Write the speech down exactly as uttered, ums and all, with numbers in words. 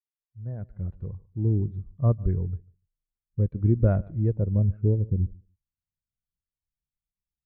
Neatkārto, lūdzu, atbildi. Vai tu gribētu iet ar mani šovakar uz